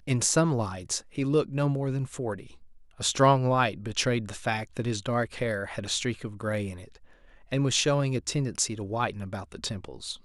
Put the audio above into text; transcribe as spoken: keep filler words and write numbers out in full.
In some lights, he looked no more than forty. A strong light betrayed the fact that his dark hair had a streak of gray in it, and was showing a tendency to whiten about the temples.